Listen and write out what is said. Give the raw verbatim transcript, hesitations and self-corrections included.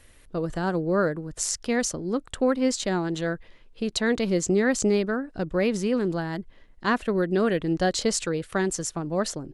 But without a word, with scarce a look toward his challenger, he turned to his nearest neighbor, a brave Zeeland lad, afterward noted in Dutch history Francis van Borselen.